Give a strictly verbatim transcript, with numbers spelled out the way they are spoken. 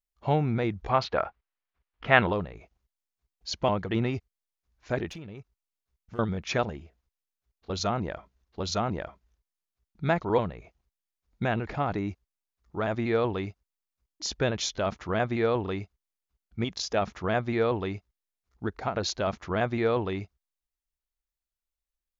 homemade pasta, cannelloni, spaghetti, fettuccine, vermicelli, lasagna, lasagna, macaroni, manicotti, ravioli, spinach stuffed ravioli, meat stuffed ravioli, ricotta stuffed ravioli,